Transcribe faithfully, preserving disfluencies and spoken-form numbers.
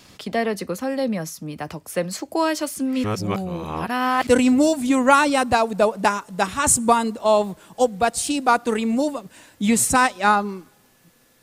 기다려지고 설렘이었습니다. 덕쌤 수고하셨습니다. To remove Uriah, the, the, the, the husband of, of Bathsheba, to remove Uzziah, um,